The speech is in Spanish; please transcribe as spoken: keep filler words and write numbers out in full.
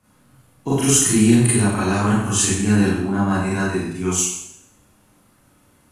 Otros creían que la palabra procedía de alguna manera del dios